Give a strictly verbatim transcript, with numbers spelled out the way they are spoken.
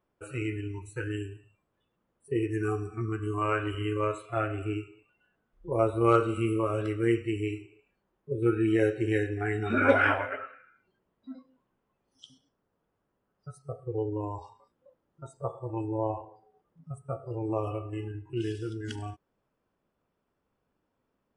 سيد المرسلين سيدنا محمد وآله وأصحابه وأزواجه وآل بيته وذرياته أجمعين. أستغفر الله أستغفر الله أستغفر الله ربي من كل ذنب.